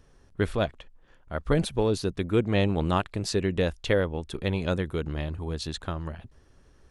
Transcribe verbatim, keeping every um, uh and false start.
Reflect. Our principle is that the good man will not consider death terrible to any other good man who is his comrade.